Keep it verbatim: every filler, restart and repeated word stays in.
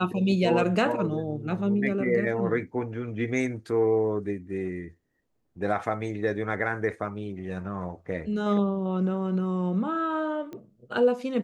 La famiglia allargata ricordo, no, la non famiglia è che è allargata un no. ricongiungimento de- de- della famiglia, di una grande famiglia, no? Ok. No, no, no, ma alla fine